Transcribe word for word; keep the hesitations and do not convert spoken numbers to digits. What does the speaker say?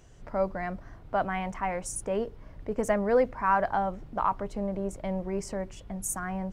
program, but my entire state, because I'm really proud of the opportunities in research and science